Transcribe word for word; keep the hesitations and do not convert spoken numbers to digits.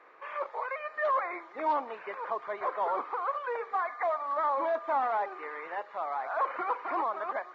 What are you doing? You won't need this coat where you're going. Leave my coat alone. That's all right, dearie. That's all right. Come on, the dress.